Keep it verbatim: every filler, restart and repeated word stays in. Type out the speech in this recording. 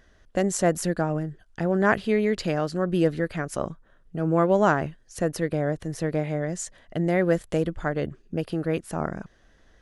Then said Sir Gawain, I will not hear your tales, nor be of your counsel. No more will I, said Sir Gareth and Sir Gaheris, and therewith they departed, making great sorrow.